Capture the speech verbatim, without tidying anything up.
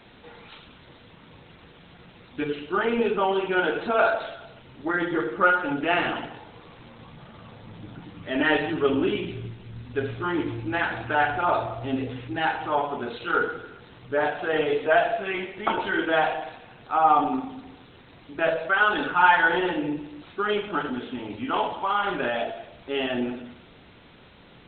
The screen is only going to touch where you're pressing down. And as you release, the screen snaps back up and it snaps off of the shirt. That's a, that's a feature that, um, that's found in higher-end screen print machines. You don't find that in